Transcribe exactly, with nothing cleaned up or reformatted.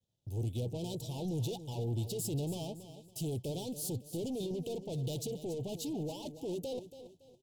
भुरगेपणांत हांव म्हजे आवडीचे सिनेमा थिएटरांत सत्तर मिलीमीटर पड्ड्याचेर पळोवपाची वाट पळयतालों.